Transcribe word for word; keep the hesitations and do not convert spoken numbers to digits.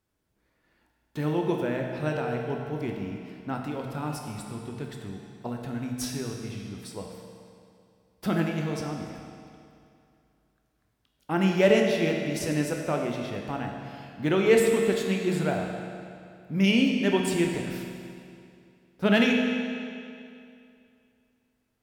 Teologové hledají odpovědi na ty otázky z tohoto textu, ale to není cíl Ježíšův slov. To není jeho záměr. Ani jeden Žid by se nezeptal Ježíše: Pane, kdo je skutečný Izrael? My nebo církev? To není